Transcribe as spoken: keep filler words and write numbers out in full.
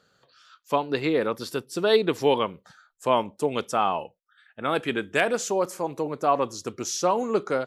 van de Heer. Dat is de tweede vorm van tongentaal. En dan heb je de derde soort van tongentaal, dat is de persoonlijke